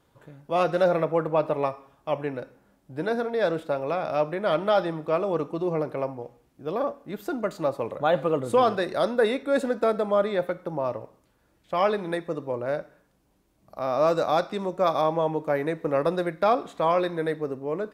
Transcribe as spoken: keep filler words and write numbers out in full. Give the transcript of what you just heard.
வா தினகரனை போட்டு பார்த்துடலாம் அப்படின்னு தினகரனே அறிவிச்சிட்டாங்களா அப்படின்னு அண்ணாதிமுகவில் ஒரு குதூகலம் கிளம்பும். இதெல்லாம் இஃப்ஸ் அண்ட் பட்ஸ் நான் சொல்கிறேன், வாய்ப்புகள். ஸோ அந்த அந்த ஈக்குவேஷனுக்கு தகுந்த மாதிரி எஃபெக்ட் மாறும். ஸ்டாலின் நினைப்பது போல, அதாவது அதிமுக அமமுக இணைப்பு நடந்துவிட்டால் ஸ்டாலின் நினைப்பது போல